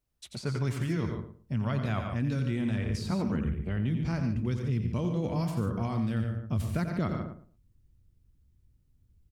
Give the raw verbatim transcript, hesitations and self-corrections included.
specifically for you. And right now, EndoDNA is celebrating their new patent with a BOGO offer on their AffectGut.